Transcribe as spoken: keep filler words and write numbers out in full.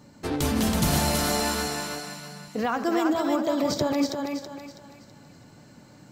Raghavendra hotel restaurant